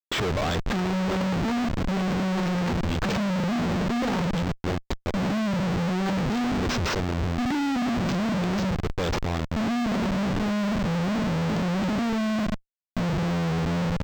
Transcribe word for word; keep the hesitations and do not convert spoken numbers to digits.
sure that I listen to someone for the first time.